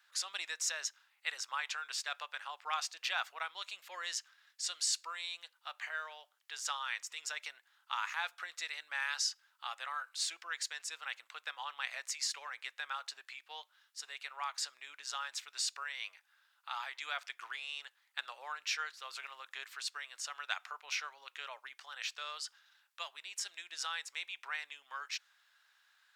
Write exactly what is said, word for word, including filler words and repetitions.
Somebody that says, it is my turn to step up and help Rasta Jeff. What I'm looking for is some spring apparel designs, things I can uh, have printed en masse uh, that aren't super expensive, and I can put them on my Etsy store and get them out to the people so they can rock some new designs for the spring. Uh, I do have the green and the orange shirts. Those are going to look good for spring and summer. That purple shirt will look good. I'll replenish those. But we need some new designs, maybe brand new merch.